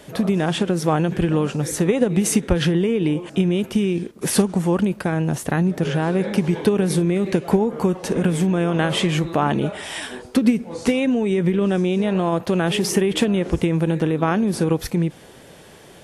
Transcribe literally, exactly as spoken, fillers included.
Tudi naša razvojna priložnost. Seveda bi si pa želeli imeti sogovornika na strani države, ki bi to razumel tako, kot razumejo naši župani. Tudi temu je bilo namenjeno to naše srečanje potem v nadaljevanju z evropskimi